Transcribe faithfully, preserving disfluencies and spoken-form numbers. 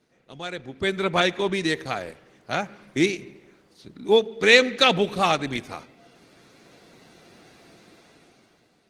हमारे भूपेंद्र भाई को भी देखा है, हा? ही वो प्रेम का भूखा आदमी था।